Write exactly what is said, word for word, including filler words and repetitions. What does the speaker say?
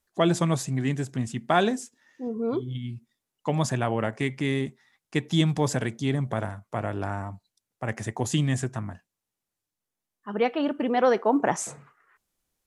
cuáles son los ingredientes principales uh-huh. y cómo se elabora, qué, qué, qué tiempo se requieren para, para, la, para que se cocine ese tamal. Habría que ir primero de compras.